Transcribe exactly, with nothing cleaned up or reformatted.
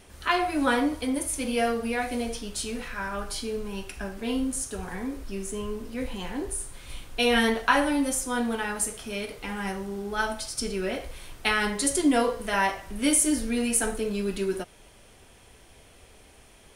Hi everyone! In this video we are going to teach you how to make a rainstorm using your hands. And I learned this one when I was a kid and I loved to do it. And just a note that this is really something you would do with a